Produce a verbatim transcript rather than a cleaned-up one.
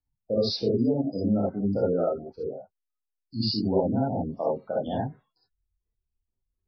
però es queien en una punta de l'Albufera, i si guanyaven pel canyar,